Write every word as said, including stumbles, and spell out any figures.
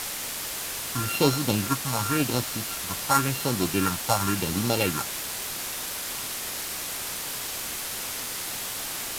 Il s'agit d'un groupement géographique de trois ensembles de langues parlées dans l'Himalaya.